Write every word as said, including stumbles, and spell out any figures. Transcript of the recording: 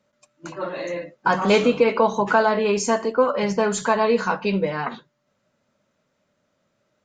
Athleticeko jokalaria izateko ez da euskararik jakin behar.